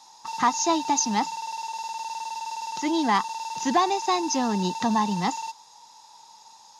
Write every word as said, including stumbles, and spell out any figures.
発車いたします。次は燕三条に停まります。